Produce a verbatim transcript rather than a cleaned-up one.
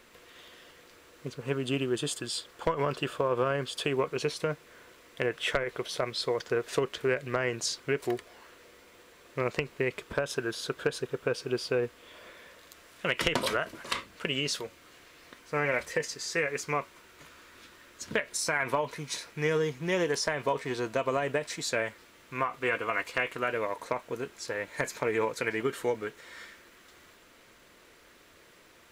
and some heavy duty resistors, zero point one two five ohms, two watt resistor, and a choke of some sort, a filter out mains ripple. And I think they're capacitors, suppressor capacitors, so I'm going to keep all that. Pretty useful. So I'm going to test this out. This might, it's about the same voltage, nearly nearly the same voltage as a double A battery, so might be able to run a calculator or a clock with it, so that's probably all it's going to be good for. But